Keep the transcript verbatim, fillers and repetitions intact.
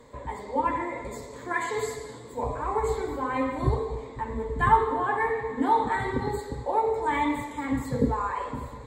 as water is precious for our survival, and without water, no animals or plants can survive.